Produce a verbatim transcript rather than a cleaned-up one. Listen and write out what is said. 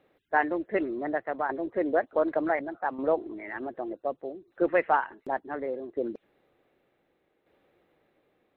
การลงทุนเงินรัฐบาลลงทุนเบิดผลกำไรมันต่ำลงนี่นะมันต้องปรับปรุงคือไฟฟ้ารัฐเฮาเลยลงทุน